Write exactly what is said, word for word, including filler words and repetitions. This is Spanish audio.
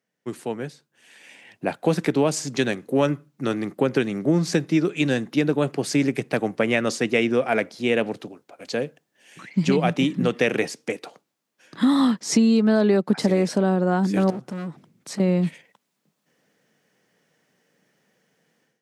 muy fomes. Las cosas que tú haces yo no encuentro, no encuentro ningún sentido y no entiendo cómo es posible que esta compañía no se haya ido a la quiebra por tu culpa, ¿cachai? Yo a ti no te respeto. Oh, sí, me dolió escuchar Así eso, es, la verdad. ¿cierto? No me gustó. Sí.